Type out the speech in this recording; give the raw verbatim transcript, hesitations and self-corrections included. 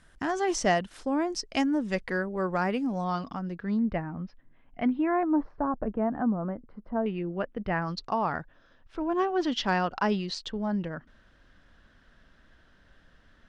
As I said, Florence and the vicar were riding along on the green downs, and here I must stop again a moment to tell you what the downs are, for when I was a child I used to wonder.